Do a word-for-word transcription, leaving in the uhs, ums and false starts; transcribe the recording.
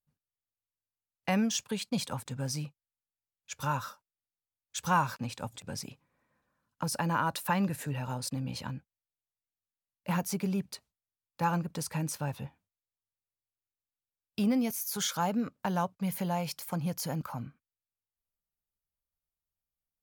M spricht nicht oft über sie. Sprach. Sprach nicht oft über sie. Aus einer Art Feingefühl heraus, nehme ich an. Er hat sie geliebt. Daran gibt es keinen Zweifel. Ihnen jetzt zu schreiben, erlaubt mir vielleicht, von hier zu entkommen.